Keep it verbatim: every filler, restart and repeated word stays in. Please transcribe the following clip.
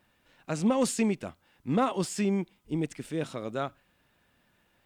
אז מה עושים איתה? מה עושים עם התקפי החרדה?